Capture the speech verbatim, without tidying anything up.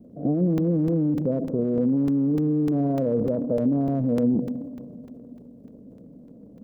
أنفقوا مما رزقناهم